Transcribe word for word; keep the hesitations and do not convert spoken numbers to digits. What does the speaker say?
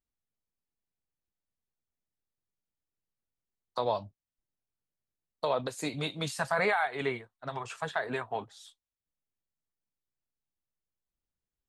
طبعا. طبعا، بس م- مش سفريه عائليه، انا ما بشوفهاش عائليه خالص.